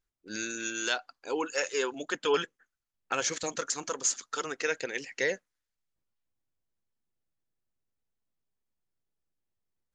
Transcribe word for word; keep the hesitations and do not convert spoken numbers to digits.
لا، قول. ممكن تقول. انا شفت هانتر اكس هانتر، بس فكرني كده كان ايه الحكايه؟